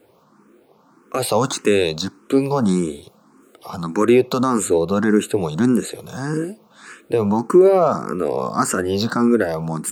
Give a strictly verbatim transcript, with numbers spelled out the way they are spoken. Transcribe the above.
朝起きてじゅっぷんごにあのボリウッドダンスを踊れる人もいるんですよね。でも僕はあの朝にじかんぐらいはもうず